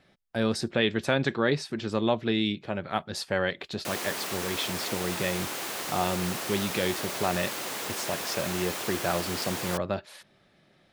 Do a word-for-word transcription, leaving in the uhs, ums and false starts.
I also played Return to Grace, which is a lovely kind of atmospheric, just like exploration story game, um, where you go to a planet. It's like set in the year three thousand something or other.